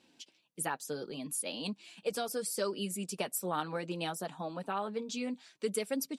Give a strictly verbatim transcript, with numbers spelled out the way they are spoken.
is absolutely insane. It's also so easy to get salon-worthy nails at home with Olive and June. The difference between